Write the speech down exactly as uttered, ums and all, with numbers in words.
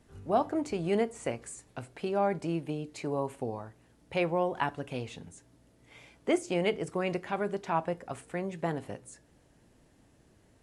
Welcome to Unit six of P R D V two oh four, Payroll Applications. This unit is going to cover the topic of fringe benefits.